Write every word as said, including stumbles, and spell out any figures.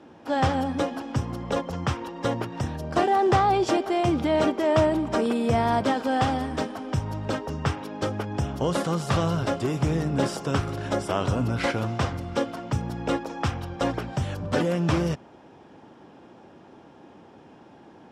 Кырандай шетелдерден кыядагы Остазга деген ыстык сагынышым Бренге